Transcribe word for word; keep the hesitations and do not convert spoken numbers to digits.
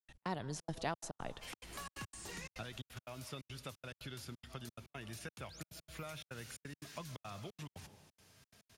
Adam is left outside. Avec les frères Hanson, juste après l'actu de ce mercredi matin, il est sept heures. Place Flash avec Céline Ogba. Bonjour.